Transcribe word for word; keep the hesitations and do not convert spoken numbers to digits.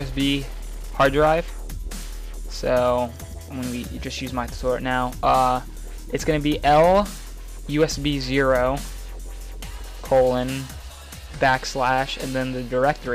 S S D hard drive. So I'm going to just use mine to store it now. Uh, it's going to be L U S B zero colon backslash and then the directory.